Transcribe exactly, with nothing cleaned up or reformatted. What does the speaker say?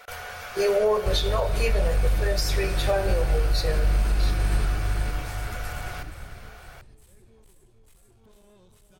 The award was not given at the first three Tony Award ceremonies.